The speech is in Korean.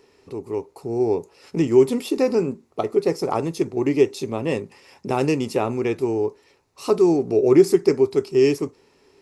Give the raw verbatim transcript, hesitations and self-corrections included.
도 그렇고. 근데 요즘 시대는 마이클 잭슨 아는지 모르겠지만은 나는 이제 아무래도 하도 뭐 어렸을 때부터 계속